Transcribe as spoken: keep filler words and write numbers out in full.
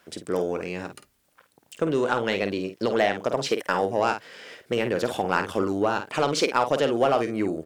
สิบโลอะไรเงี้ยครับก็มาดูเอาไงกันดีโรงแรมก็ต้องเช็คเอาท์เพราะว่าไม่งั้นเดี๋ยวเจ้าของร้านเขารู้ว่าถ้าเราไม่เช็คเอาท์เขาจะรู้ว่าเรายังอยู่